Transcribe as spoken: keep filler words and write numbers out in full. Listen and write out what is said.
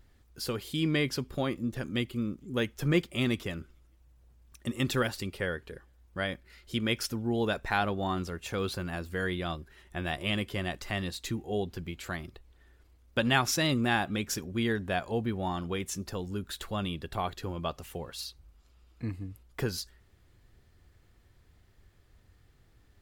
So he makes a point in t- making, like, to make Anakin an interesting character, right? He makes the rule that Padawans are chosen as very young, and that Anakin at ten is too old to be trained. But now saying that makes it weird that Obi-Wan waits until Luke's twenty to talk to him about the Force. Because